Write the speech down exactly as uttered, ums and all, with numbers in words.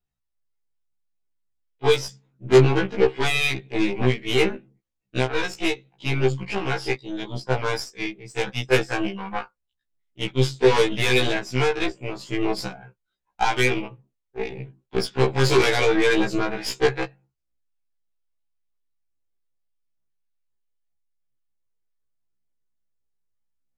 Pues, de momento me fue, eh, muy bien. La verdad es que quien lo escucha más y a quien le gusta más, eh, este artista es a mi mamá. Y justo el Día de las Madres nos fuimos a a verlo. Eh, pues fue fue su regalo del Día de las Madres.